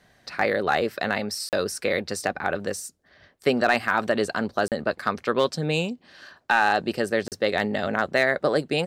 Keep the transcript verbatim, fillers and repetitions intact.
entire life. And I'm so scared to step out of this thing that I have that is unpleasant but comfortable to me, uh, because there's this big unknown out there. But like being